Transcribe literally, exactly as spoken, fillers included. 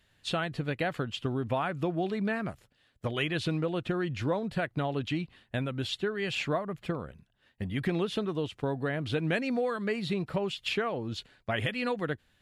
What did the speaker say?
scientific efforts to revive the woolly mammoth, the latest in military drone technology, and the mysterious Shroud of Turin. And you can listen to those programs and many more amazing Coast shows by heading over to